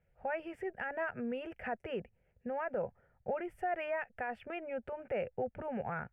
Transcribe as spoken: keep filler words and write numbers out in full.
ᱦᱚᱭ ᱦᱤᱸᱥᱤᱫ ᱟᱱᱟᱜ ᱢᱤᱞ ᱠᱷᱟᱹᱛᱤᱨ ᱱᱚᱣᱟ ᱫᱚ ᱳᱲᱤᱥᱥᱟ ᱨᱮᱭᱟᱜ ᱠᱟᱥᱢᱤᱨ ᱧᱩᱛᱩᱢ ᱛᱮ ᱩᱯᱨᱩᱢᱚᱜᱼᱟ ᱾